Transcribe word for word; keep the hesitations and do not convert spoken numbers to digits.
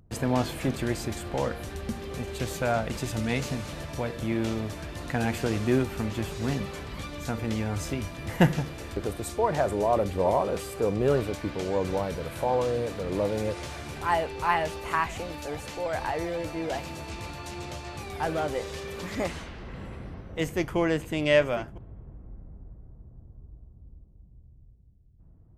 It's the most futuristic sport. It's just, uh, it's just amazing what you can actually do from just wind. Something you don't see. Because the sport has a lot of draw. There's still millions of people worldwide that are following it, that are loving it. I, I have passion for the sport. I really do. Like, I love it. It's the coolest thing ever.